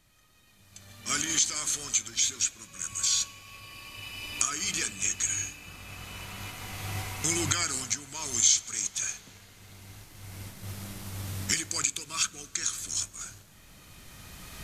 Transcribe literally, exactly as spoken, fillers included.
Ali está a fonte dos seus problemas. A Ilha Negra. Um lugar onde o mal espreita. Ele pode tomar qualquer forma.